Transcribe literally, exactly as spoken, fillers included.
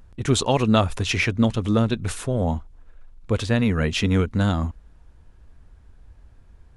It was odd enough that she should not have learned it before, but at any rate she knew it now.